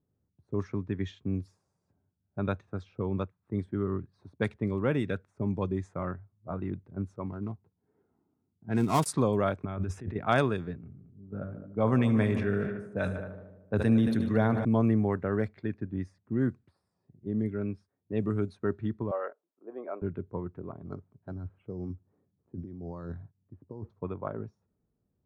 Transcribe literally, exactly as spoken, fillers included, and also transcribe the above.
social divisions, and that it has shown that things we were suspecting already, that some bodies are valued and some are not. And in Oslo right now, the city I live in, the governing mayor said that they need to grant money more directly to these groups, immigrants, neighborhoods where people are living under the poverty line, and has shown to be more disposed for the virus.